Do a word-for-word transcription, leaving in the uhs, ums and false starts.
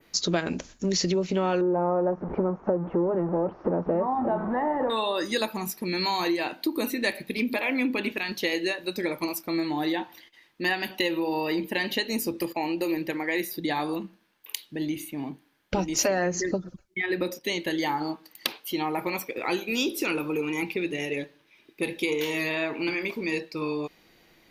Stupenda. L'ho vista tipo fino alla, alla settima stagione, forse la sesta. No, davvero? Io la conosco a memoria. Tu considera che per impararmi un po' di francese, dato che la conosco a memoria, me la mettevo in francese in sottofondo mentre magari studiavo. Bellissimo. Pazzesco. Bellissimo. Le battute in italiano. Sì, no, la conosco. All'inizio non la volevo neanche vedere, perché una mia amica mi ha detto